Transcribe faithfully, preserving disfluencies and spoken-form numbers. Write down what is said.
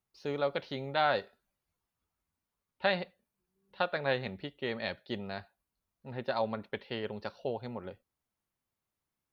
ซื้อแล้วก็ทิ้งได้ถ้าถ้าแตงไทยเห็นพี่เกมแอบกินนะแตงไทยจะเอามันไปเทลงชักโครกให้หมดเลย